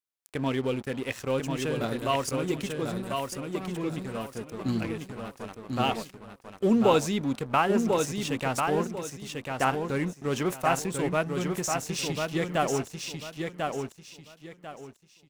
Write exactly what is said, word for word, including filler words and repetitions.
که ماریو بالوتلی اخراج میشه و آرسنال یکیچ بازی و آرسنال یکیچ گل میکنه آرتتا. اون بازی بود که بعد از بازی شکست خورد در داریم راجع به فصل صحبت راجع به فصل شش یک در اولترافورد